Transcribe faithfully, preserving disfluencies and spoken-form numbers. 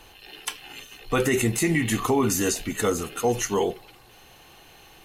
But they continued to coexist because of cultural